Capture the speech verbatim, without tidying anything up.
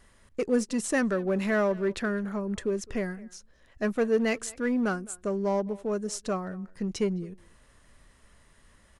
It was December when Harold returned home to his parents, and for the next three months the lull before the storm continued.